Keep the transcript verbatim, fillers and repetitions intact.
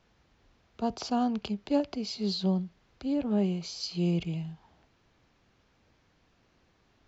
пацанки пятый сезон первая серия